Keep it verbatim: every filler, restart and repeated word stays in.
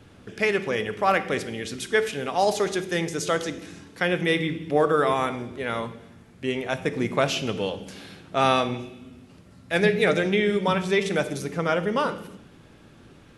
Your pay-to-play and your product placement and your subscription and all sorts of things that start to kind of maybe border on, you know, being ethically questionable. Um, and there, you know, there are new monetization methods that come out every month.